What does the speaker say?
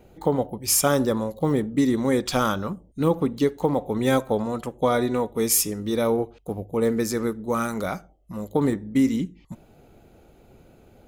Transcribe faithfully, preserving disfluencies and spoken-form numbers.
ekkomo ku bisanja mu nkumi bbiri mu etaano n'okujja ekkomo ku myaka omuntu kw'alina okwesimbirawo ku bukulembeze bw'eggwanga mu nkumi bbiri